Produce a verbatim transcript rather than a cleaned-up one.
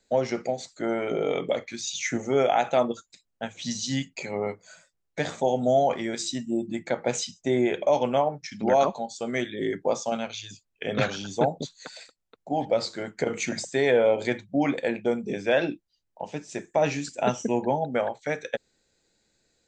Moi, je pense que, bah, que si tu veux atteindre un physique euh, performant et aussi des, des capacités hors normes, tu dois D'accord? consommer les boissons énergis- énergisantes. Cool, parce que, comme tu le sais, euh, Red Bull, elle donne des ailes. En fait, c'est pas juste un slogan, mais en fait,